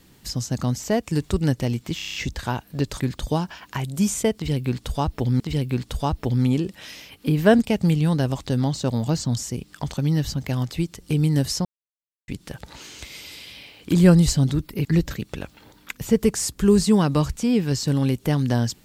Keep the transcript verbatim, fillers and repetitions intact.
cent cinquante-sept, le taux de natalité chutera de trois virgule trois à dix-sept virgule trois pour mille et vingt-quatre millions d'avortements seront recensés entre mille neuf cent quarante-huit et mille neuf cent soixante-huit. Il y en eut sans doute le triple. Cette explosion abortive, selon les termes d'un